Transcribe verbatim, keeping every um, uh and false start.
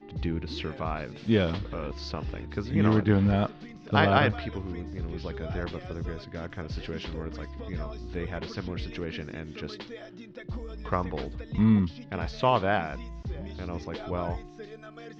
to do to survive yeah. uh, something. Because you, you know, were doing that. I, I had people who, you know, it was like a there but for the grace of God kind of situation where it's like, you know, they had a similar situation and just crumbled. Mm. And I saw that, and I was like, well,